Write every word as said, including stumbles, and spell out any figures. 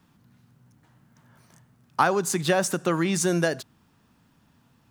I would suggest that the reason that